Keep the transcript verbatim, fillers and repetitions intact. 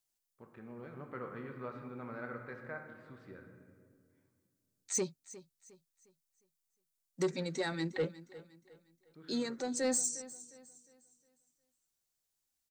porque no lo es, ¿no? Pero ellos lo hacen de una manera grotesca y sucia. Sí, definitivamente. Y entonces,